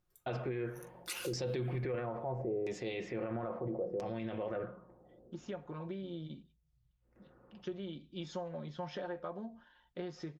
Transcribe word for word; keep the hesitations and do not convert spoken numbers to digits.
À ce que, que ça te coûterait en France, c'est c'est- c'est vraiment la folie, quoi. C'est vraiment inabordable. Ici en Colombie, je te dis, ils sont, ils sont chers et pas bons. Et c'est